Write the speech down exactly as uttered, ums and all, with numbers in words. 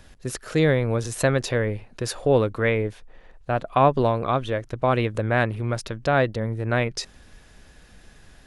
This clearing was a cemetery, this hole a grave, that oblong object the body of the man who must have died during the night.